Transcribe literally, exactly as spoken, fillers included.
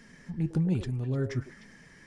Don't need the meat in the larger